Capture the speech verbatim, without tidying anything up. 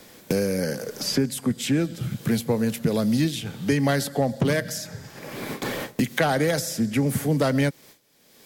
é, ser discutido, principalmente pela mídia, bem mais complexa e carece de um fundamento